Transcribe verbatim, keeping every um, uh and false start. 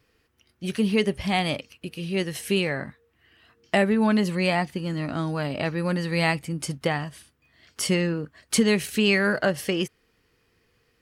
You can hear the panic. You can hear the fear. Everyone is reacting in their own way. Everyone is reacting to death, to to their fear of facing